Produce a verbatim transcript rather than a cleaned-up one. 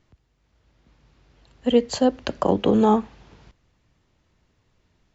рецепты колдуна